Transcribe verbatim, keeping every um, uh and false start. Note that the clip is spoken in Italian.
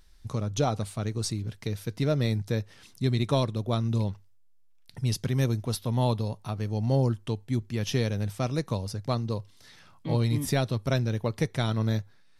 incoraggiato a fare così, perché effettivamente io mi ricordo quando mi esprimevo in questo modo avevo molto più piacere nel fare le cose, quando mm-hmm. ho iniziato a prendere qualche canone